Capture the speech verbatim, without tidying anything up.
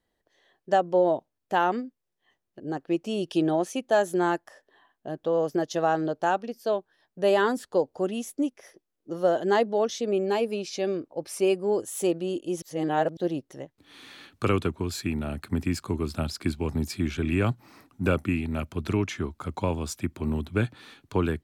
da bo tam na kmetiji, ki nosi ta znak, to označevalno tablico, dejansko koristnik v najboljšem in najvišjem obsegu sebi iz storitve. Prav tako si na Kmetijsko-gozdarski zbornici želijo, da bi na področju kakovosti ponudbe poleg